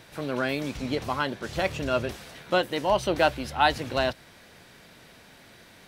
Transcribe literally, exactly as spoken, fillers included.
from the rain. You can get behind the protection of it, but they've also got these isinglass